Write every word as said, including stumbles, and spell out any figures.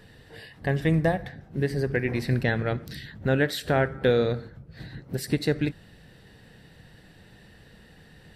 Considering that, this is a pretty decent camera. Now let's start uh, the sketch application.